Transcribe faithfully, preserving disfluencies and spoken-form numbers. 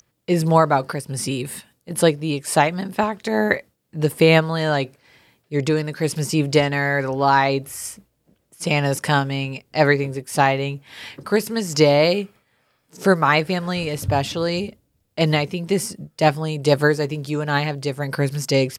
is more about Christmas Eve. It's like the excitement factor, the family, like you're doing the Christmas Eve dinner, the lights, Santa's coming, everything's exciting. Christmas Day, for my family especially, and I think this definitely differs. I think you and I have different Christmas Day